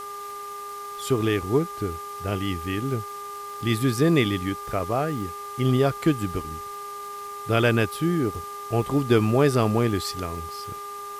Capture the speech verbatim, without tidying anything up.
Sur les routes, dans les villes, les usines et les lieux de travail, il n'y a que du bruit. Dans la nature, on trouve de moins en moins le silence.